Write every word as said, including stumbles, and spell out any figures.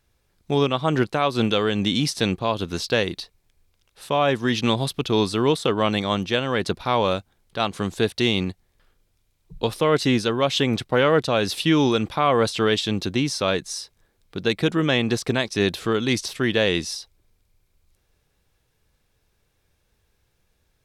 More than one hundred thousand are in the eastern part of the state. Five regional hospitals are also running on generator power, down from fifteen. Authorities are rushing to prioritize fuel and power restoration to these sites, but they could remain disconnected for at least three days.